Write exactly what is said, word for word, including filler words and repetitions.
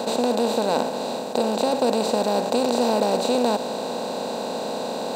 प्रश्न दुसरा, तुमच्या परिसरातील झाडाची नावे